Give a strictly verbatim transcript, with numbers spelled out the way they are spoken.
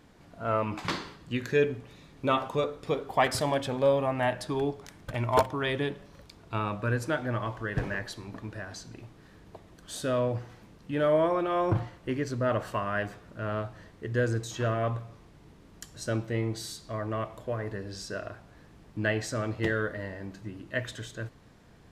Um, you could not put, put quite so much a load on that tool and operate it, uh, but it's not going to operate at maximum capacity. So, you know, all in all, it gets about a five. Uh, it does its job. Some things are not quite as uh, nice on here, and the extra stuff